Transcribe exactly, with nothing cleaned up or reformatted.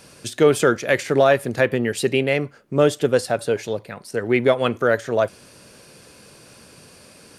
Just go search Extra Life and type in your city name. Most of us have social accounts there. We've got one for Extra Life.